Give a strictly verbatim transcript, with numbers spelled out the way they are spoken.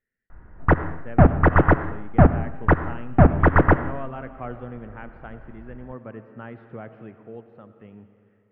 seventy-five, so you get the actual signed C Ds. I know a lot of cars don't even have signed C Ds anymore, but it's nice to actually hold something